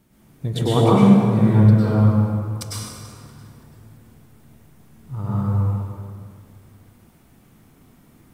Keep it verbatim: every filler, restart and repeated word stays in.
Thanks for watching, and uh,